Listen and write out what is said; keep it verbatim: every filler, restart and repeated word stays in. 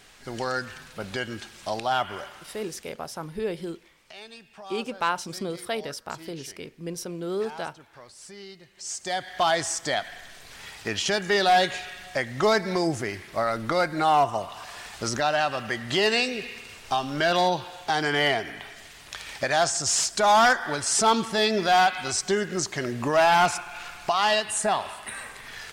the word but didn't elaborate. Fællesskab og samhørighed. Ikke bare som sådan noget fredagsbar-fællesskab, men som noget, der step by step. It should be like a good movie or a good novel. It's got to have a beginning, a middle, and an end. It has to start with something that the students can grasp by itself.